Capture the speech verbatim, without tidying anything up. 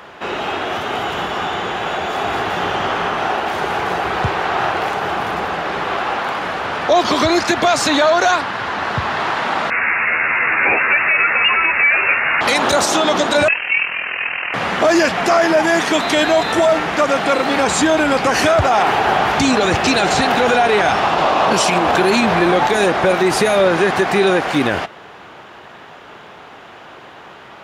¡Ojo con este pase! Y ahora entra solo contra la... Ahí está, y le dejo que no. Cuánta determinación en la tajada. Tiro de esquina al centro del área. Es increíble lo que ha desperdiciado desde este tiro de esquina.